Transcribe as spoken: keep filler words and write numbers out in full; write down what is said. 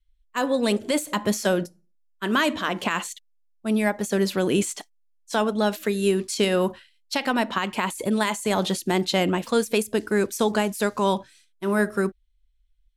I will link this episode on my podcast when your episode is released. So I would love for you to check out my podcast. And lastly, I'll just mention my closed Facebook group, Soul Guide Circle, and we're a group